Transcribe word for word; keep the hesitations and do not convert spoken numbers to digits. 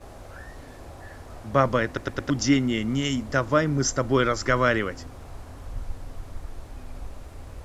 Баба, это худение, ней, давай мы с тобой разговаривать.